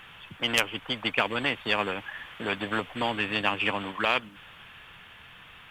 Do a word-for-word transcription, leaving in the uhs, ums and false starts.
énergétique décarbonée, c'est-à-dire le, le développement des énergies renouvelables,